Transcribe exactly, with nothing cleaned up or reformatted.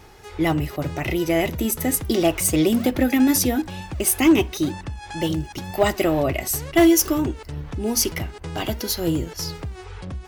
La mejor parrilla de artistas y la excelente programación están aquí veinticuatro horas. Radioscom, música para tus oídos.